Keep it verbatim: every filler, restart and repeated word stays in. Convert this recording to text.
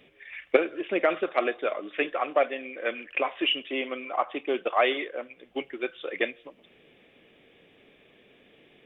Das ist eine ganze Palette. Also es fängt an bei den ähm, klassischen Themen, Artikel drei ähm, im Grundgesetz zu ergänzen.